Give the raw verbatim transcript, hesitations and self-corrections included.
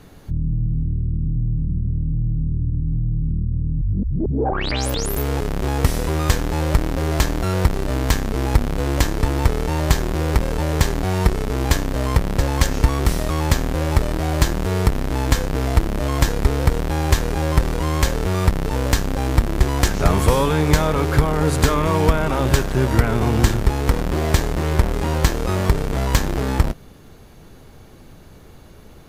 Falling out of cars, don't know when I'll hit the ground.